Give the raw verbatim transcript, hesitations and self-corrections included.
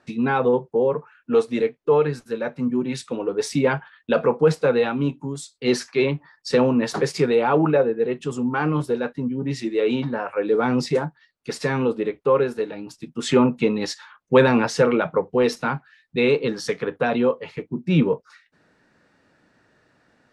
asignado por los directores de Latin Juris. Como lo decía, la propuesta de Amicus es que sea una especie de aula de derechos humanos de Latin Juris, y de ahí la relevancia que sean los directores de la institución quienes puedan hacer la propuesta del secretario ejecutivo.